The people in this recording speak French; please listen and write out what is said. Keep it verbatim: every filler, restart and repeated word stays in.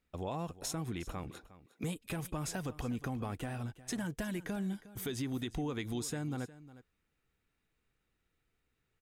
avoir sans vous les prendre. Mais quand vous pensez à votre premier compte bancaire, tu sais, dans le temps à l'école, là, vous faisiez vos dépôts avec vos scènes dans la...